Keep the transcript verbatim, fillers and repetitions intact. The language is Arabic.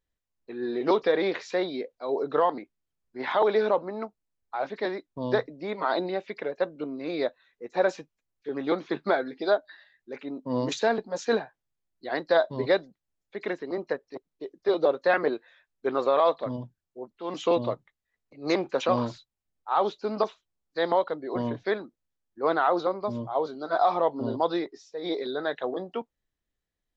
اللي له تاريخ سيء او اجرامي بيحاول يهرب منه. على فكره دي م. دي مع ان هي فكره تبدو ان هي اتهرست في مليون فيلم قبل كده، لكن م. مش سهل تمثلها. يعني انت م. بجد فكره ان انت تقدر تعمل بنظراتك م. وبتون صوتك م. ان انت شخص م. عاوز تنضف، زي ما هو كان بيقول م. في الفيلم، اللي هو انا عاوز انضف، م. عاوز ان انا اهرب من م. الماضي السيء اللي انا كونته.